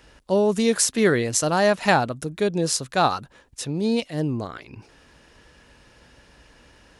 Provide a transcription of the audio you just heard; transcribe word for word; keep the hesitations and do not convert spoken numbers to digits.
Oh, the experience that I have had of the goodness of God to me and mine.